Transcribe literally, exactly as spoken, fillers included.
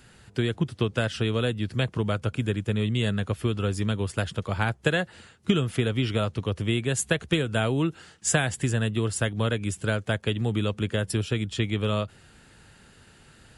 Ő kutatótársaival együtt megpróbálta kideríteni, hogy mi ennek a földrajzi megoszlásnak a háttere. Különféle vizsgálatokat végeztek, például száztizenegy országban regisztrálták egy mobil applikáció segítségével a